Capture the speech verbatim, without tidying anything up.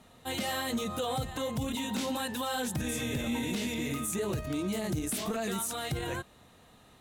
А я не тот, кто будет думать дважды. Тебя мне не переделать, меня не исправить.